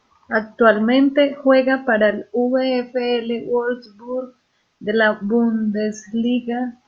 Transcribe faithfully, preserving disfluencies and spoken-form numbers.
Actualmente juega para el VfL Wolfsburg de la Bundesliga.